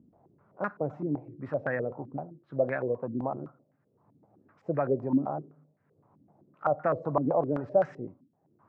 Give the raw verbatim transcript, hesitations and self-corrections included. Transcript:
Apa sih yang bisa saya lakukan sebagai anggota jemaat, sebagai jemaat, atau sebagai organisasi